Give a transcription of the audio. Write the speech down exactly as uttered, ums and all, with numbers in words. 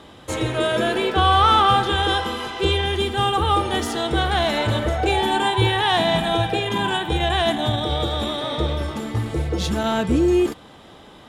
J'habite